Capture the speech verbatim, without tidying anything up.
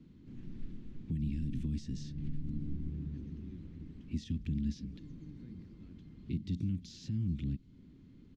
when he heard voices. He stopped and listened. It did not sound like